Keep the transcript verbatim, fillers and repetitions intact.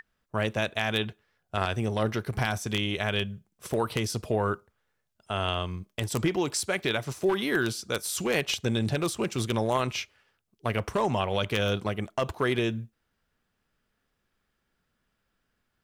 right? That added, uh, I think, a larger capacity, added four K support. Um, and so people expected after four years that Switch, the Nintendo Switch, was going to launch like a pro model, like a like an upgraded